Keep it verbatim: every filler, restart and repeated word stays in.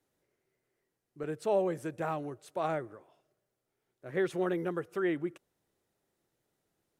But it's always a downward spiral. Now here's warning number three. We